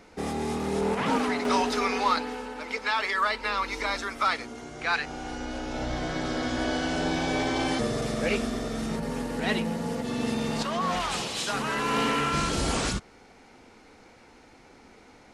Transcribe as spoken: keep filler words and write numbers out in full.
Three to goal, two and one. I'm getting out of here right now, and you guys are invited. Got it. Ready? Ready. So long, sucker.